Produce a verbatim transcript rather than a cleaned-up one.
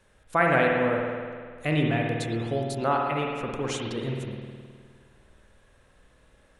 Finite, or any magnitude, holds not any proportion to infinite.